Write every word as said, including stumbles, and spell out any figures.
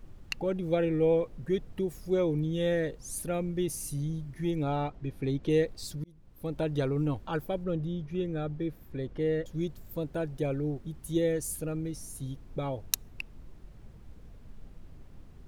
Cote d'Ivoire lɔ dzoe tofua oniɛ sran be si dzoe ŋa be fɛlɛ sweet Fanta Diallo nɔ. Alpha Blondy dzoe ŋa be fɛlɛ sweet Fanta Diallo itiɛ sran be si kpao.